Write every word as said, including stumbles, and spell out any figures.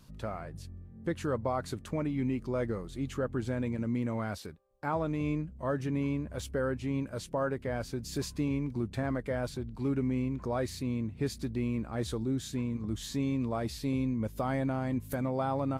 Tides. Picture a box of twenty unique Legos, each representing an amino acid. Alanine, arginine, asparagine, aspartic acid, cysteine, glutamic acid, glutamine, glycine, histidine, isoleucine, leucine, lysine, methionine, phenylalanine.